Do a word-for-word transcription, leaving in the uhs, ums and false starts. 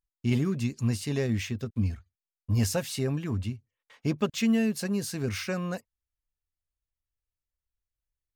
И люди, населяющие этот мир, не совсем люди, и подчиняются они совершенно